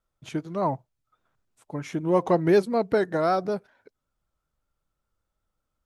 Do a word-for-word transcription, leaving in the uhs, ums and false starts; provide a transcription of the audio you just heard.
Sentido não. Continua com a mesma pegada.